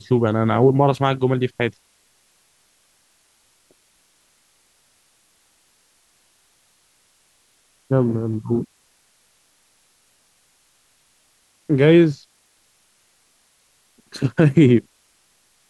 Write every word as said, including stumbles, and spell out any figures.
اسلوب. انا انا اول مره اسمع الجمل دي في حياتي. يلا يلا قول. جايز. طيب.